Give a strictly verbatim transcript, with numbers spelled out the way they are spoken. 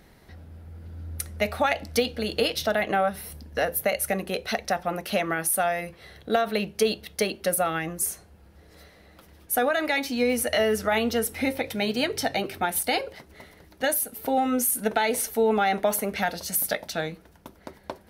They're quite deeply etched. I don't know if that's, that's going to get picked up on the camera. So lovely deep, deep designs. So what I'm going to use is Ranger's Perfect Medium to ink my stamp. This forms the base for my embossing powder to stick to.